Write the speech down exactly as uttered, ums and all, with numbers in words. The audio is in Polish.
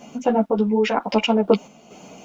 ocena podwórza otoczonego